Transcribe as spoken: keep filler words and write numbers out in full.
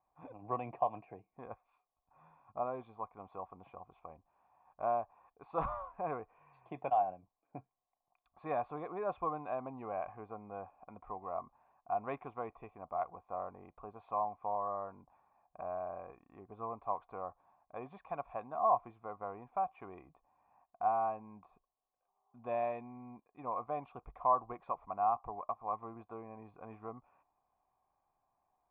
running commentary. Yes. I know he's just looking himself in the shop, it's fine. Uh, so, anyway. Keep an eye on him. So yeah, so we get, we get this woman, uh, Minuet, who's in the in the programme, and Reiko's very taken aback with her, and he plays a song for her, and uh, he goes over and talks to her, and he's just kind of hitting it off, he's very, very infatuated. And then, you know, eventually Picard wakes up from a nap, or whatever he was doing in his, in his room,